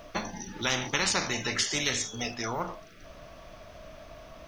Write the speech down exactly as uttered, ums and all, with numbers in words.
La empresa de textiles Meteor